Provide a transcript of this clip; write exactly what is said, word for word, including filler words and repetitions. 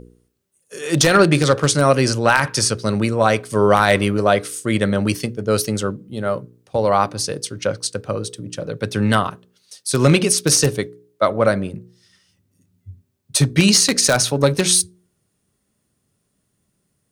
generally because our personalities lack discipline, we like variety, we like freedom, and we think that those things are, you know, polar opposites or juxtaposed to each other, but they're not. So let me get specific about what I mean. To be successful, like there's